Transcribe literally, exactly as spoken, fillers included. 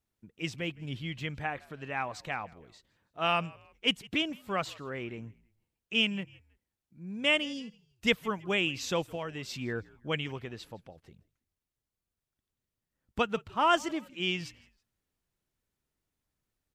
is making a huge impact for the Dallas Cowboys. Um, it's been frustrating in many different ways so far this year when you look at this football team. But the positive is